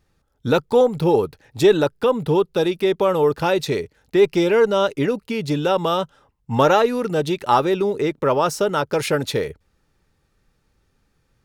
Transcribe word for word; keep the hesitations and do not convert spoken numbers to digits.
લક્કોમ ધોધ, જે લક્કમ ધોધ તરીકે પણ ઓળખાય છે, તે કેરળના ઇડુક્કી જિલ્લામાં મરાયુર નજીક આવેલું એક પ્રવાસન આકર્ષણ છે.